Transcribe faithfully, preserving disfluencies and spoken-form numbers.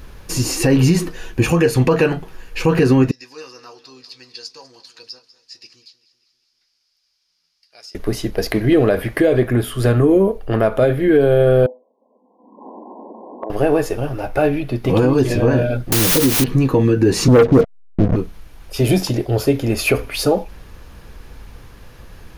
si ça existe, mais je crois qu'elles sont pas canon. Je crois qu'elles ont été dévoilées dans un Naruto Ultimate Ninja Storm ou un truc comme ça. C'est technique. Ah, c'est possible, parce que lui, on l'a vu que avec le Susanoo, on n'a pas vu... Euh... En vrai, ouais, c'est vrai, on n'a pas vu de technique. Ouais, ouais, c'est euh... vrai. On n'a pas de technique en mode signature. C'est juste, il est... on sait qu'il est surpuissant.